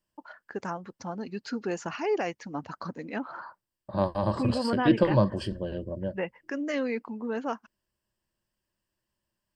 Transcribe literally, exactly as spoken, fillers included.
그 다음부터는 유튜브에서 하이라이트만 봤거든요. 아, 아, 궁금은 그러셨어요? 하니까. 일 편만 보신 거예요, 그러면? 네, 끝 내용이 궁금해서